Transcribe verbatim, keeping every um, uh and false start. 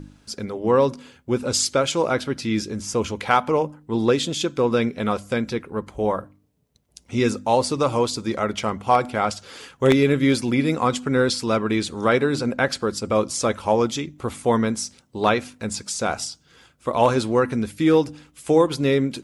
in the world with a special expertise in social capital, relationship building, and authentic rapport. He is also the host of the Art of Charm podcast, where he interviews leading entrepreneurs, celebrities, writers, and experts about psychology, performance, life, and success. For all his work in the field, Forbes named